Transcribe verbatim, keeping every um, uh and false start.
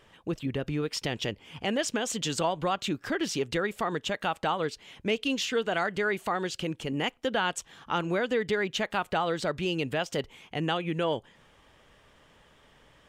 with U W Extension. And this message is all brought to you courtesy of Dairy Farmer Checkoff Dollars, making sure that our dairy farmers can connect the dots on where their dairy checkoff dollars are being invested. And now you know